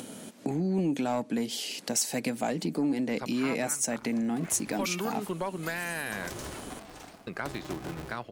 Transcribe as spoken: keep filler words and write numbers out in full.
Unglaublich, dass Vergewaltigung in der Ehe erst seit den neunzigern คนรุ่น sprach. คุณพ่อคุณแม่หนึ่งเก้าสี่ศูนย์ ถึงหนึ่งเก้าหก